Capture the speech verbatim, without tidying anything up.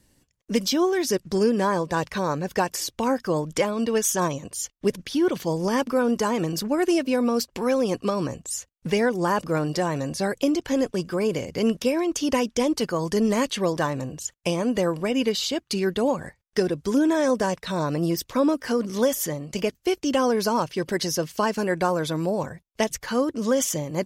The jewelers at Blue Nile dot com have got sparkle down to a science with beautiful lab-grown diamonds worthy of your most brilliant moments. Their lab-grown diamonds are independently graded and guaranteed identical to natural diamonds, and they're ready to ship to your door. Go to Blue Nile dot com and use promo code LISTEN to get fifty dollars off your purchase of five hundred dollars or more. That's code LISTEN at